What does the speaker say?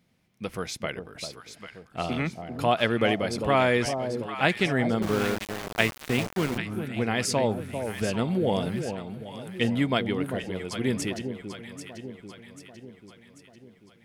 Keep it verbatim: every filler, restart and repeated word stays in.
the first Spider-Verse. Uh, mm-hmm. Caught everybody by surprise. I can remember, I think when when I saw Venom one, and you might be able to correct me on this, we didn't see it.